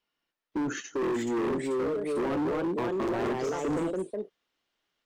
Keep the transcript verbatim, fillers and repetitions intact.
to show you one one one life sentence